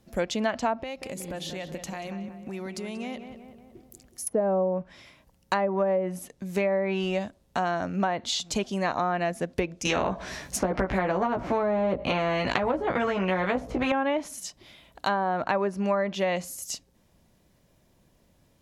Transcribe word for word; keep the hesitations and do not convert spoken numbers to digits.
approaching that topic, especially at the time we were doing it. So I was very um, much taking that on as a big deal. So I prepared a lot for it, and I wasn't really nervous, to be honest. Um, I was more just